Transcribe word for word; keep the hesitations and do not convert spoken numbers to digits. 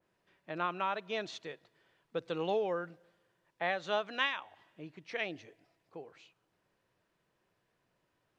And I'm not against it. But the Lord, as of now, He could change it, of course.